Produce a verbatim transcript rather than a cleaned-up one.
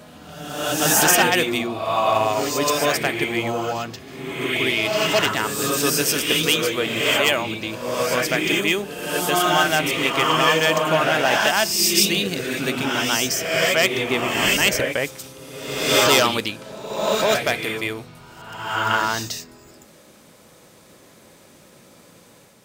Decide a view, uh, which perspective you want to create for the template. So this is the place where you share on the perspective view. This one, let's make it rounded corner like that. See, it's looking a nice effect, giving a nice effect. Play on with the perspective view and